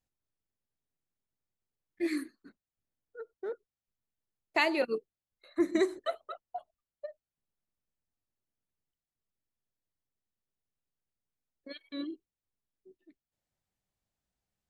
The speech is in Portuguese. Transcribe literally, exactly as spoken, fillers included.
Calhou. Hum.